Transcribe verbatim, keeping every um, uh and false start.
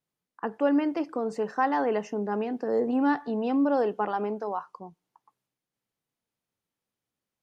Actualmente es concejala del Ayuntamiento de Dima y miembro del Parlamento Vasco.